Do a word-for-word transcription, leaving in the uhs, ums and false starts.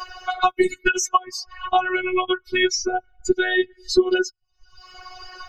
I've been in this place, I'm in another place uh, today, so it is